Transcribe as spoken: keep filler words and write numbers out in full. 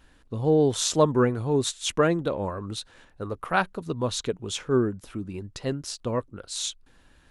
The whole slumbering host sprang to arms, and the crack of the musket was heard through the intense darkness.